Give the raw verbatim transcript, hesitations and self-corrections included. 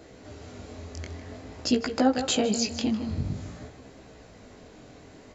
тик так часики